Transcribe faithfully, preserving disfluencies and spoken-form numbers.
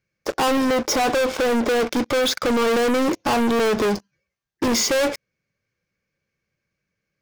han luchado frente a equipos como Lenin and Lodi y Sex